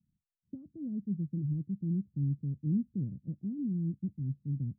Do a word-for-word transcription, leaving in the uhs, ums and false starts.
Shop the Life Position high-performance furniture in-store or online at Ashley dot